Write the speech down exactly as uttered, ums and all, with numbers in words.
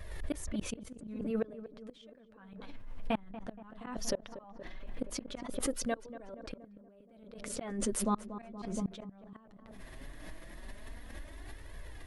This species is nearly related to the sugar pine, and, though not half so tall, it suggests its noble relative in the way that it extends its long branches in general habit.